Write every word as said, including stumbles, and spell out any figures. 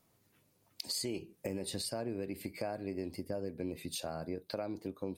Sì, è necessario verificare l'identità del beneficiario tramite il configurare